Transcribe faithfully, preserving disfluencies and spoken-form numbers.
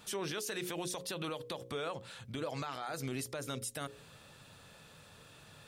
Surgir, ça les fait ressortir de leur torpeur, de leur marasme, l'espace d'un petit instant.